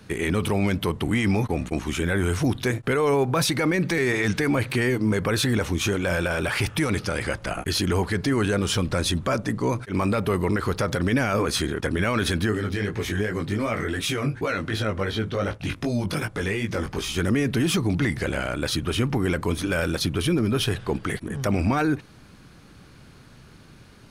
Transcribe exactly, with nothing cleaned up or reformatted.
En otro momento tuvimos con, con funcionarios de fuste, pero básicamente el tema es que me parece que la, función, la, la, la gestión está desgastada. Es decir, los objetivos ya no son tan simpáticos, el mandato de Cornejo está terminado, es decir, terminado en el sentido que no tiene posibilidad de continuar reelección. Bueno, empiezan a aparecer todas las disputas, las peleitas, los posicionamientos, y eso complica la, la situación, porque la, la, la situación de Mendoza es compleja. Estamos mal.